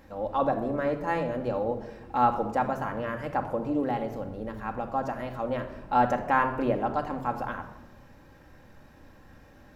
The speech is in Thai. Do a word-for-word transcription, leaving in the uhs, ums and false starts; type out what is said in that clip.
เดี๋ยวเอาแบบนี้ไหมถ้าอย่างนั้นเดี๋ยวผมจะประสานงานให้กับคนที่ดูแลในส่วนนี้นะครับแล้วก็จะให้เขาเนี่ยจัดการเปลี่ยนแล้วก็ทำความสะอาด